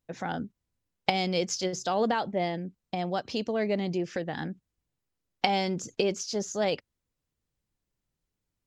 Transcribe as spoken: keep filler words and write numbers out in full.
from. And it's just all about them and what people are going to do for them. And it's just like,